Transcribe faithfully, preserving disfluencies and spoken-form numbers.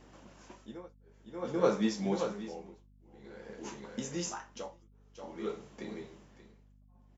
You know, you know, you know what's this most? Is this chocolate thing?